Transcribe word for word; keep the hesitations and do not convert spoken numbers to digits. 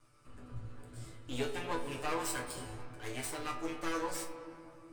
Y yo tengo apuntados aquí, ahí están apuntados